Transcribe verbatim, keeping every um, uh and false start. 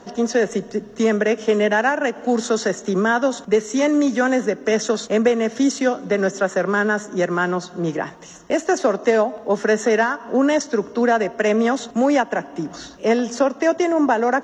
El quince de septiembre generará recursos estimados de cien millones de pesos en beneficio de nuestras hermanas y hermanos migrantes. Este sorteo ofrecerá una estructura de premios muy atractivos. El sorteo tiene un valor